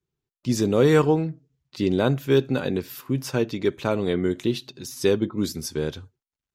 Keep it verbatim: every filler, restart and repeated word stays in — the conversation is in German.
Diese Neuerung, die den Landwirten eine frühzeitige Planung ermöglicht, ist sehr begrüßenswert.